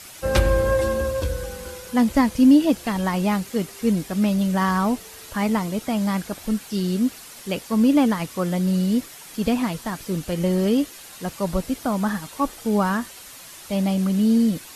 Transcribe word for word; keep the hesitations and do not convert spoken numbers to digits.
หลังจากที่มีเหตุการณ์หลายอย่างเกิดขึ้นกับแม่หญิงลาวภายหลังได้แต่งงานกับคนจีนและก็มีหลายๆกรณีที่ได้หายสาบสูญไปเลยแล้วก็บ่ติดต่อมาหาครอบครัวแต่ในมื้อนี้